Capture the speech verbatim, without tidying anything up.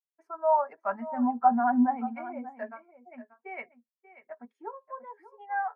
その、やっぱね、専門家の案内で従って行って、やっぱ気温もね、不思議な